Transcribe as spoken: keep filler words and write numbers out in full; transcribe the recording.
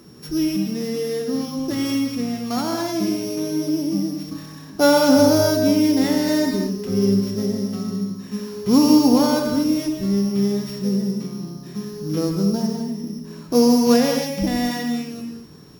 Sweet little thing came my ear, a hugging and a kissing. Ooh, what we've been missing, lover man. Oh, where can you